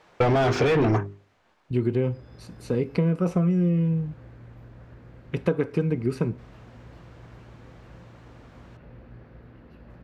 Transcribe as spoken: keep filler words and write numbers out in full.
programa de freno nomás. Yo creo. ¿Sabéis qué me pasa a mí de esta cuestión de que usan